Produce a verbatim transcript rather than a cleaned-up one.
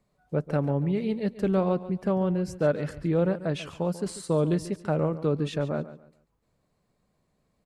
و تمامی این اطلاعات می توانست در اختیار اشخاص ثالثی قرار داده شود.